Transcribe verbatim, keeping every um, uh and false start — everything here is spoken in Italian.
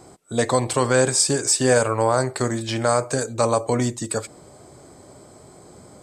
Le controversie si erano anche originate dalla politica fiscale.